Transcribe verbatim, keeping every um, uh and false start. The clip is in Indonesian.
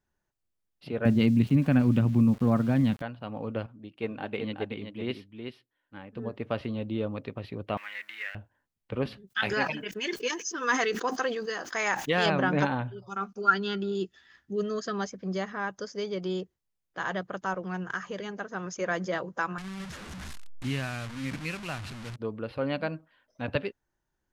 Si Raja Iblis ini karena udah bunuh keluarganya kan, sama udah bikin adiknya jadi iblis. iblis. Nah, itu motivasinya dia, motivasi utamanya dia. Terus agak mirip-mirip ya sama Harry Potter juga, kayak ya, dia berangkat ya. Orang tuanya dibunuh sama si penjahat, terus dia jadi tak ada pertarungan akhirnya ntar sama si raja utamanya. Iya, mirip-mirip lah sebelas dua belas soalnya kan. Nah, tapi